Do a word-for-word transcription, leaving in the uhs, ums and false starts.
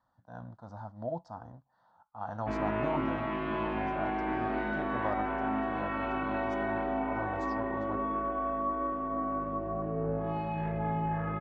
them because I have more time, uh, and also I know them because that we take a lot of time together to understand what are your struggles, what